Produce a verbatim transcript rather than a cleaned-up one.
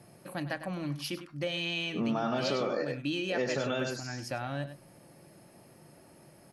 cuenta como un chip de, de Mano, Intel eso, o Nvidia, eso pero no es, personalizado.